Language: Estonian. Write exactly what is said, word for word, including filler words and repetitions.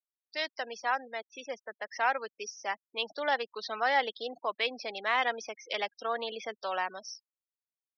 Töötamise andmed sisestatakse arvutisse ning tulevikus on vajalik info pensioni määramiseks elektrooniliselt olemas.